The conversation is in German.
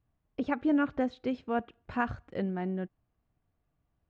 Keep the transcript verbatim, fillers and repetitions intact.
Ich habe hier noch das Stichwort Pacht in meinen Notizen.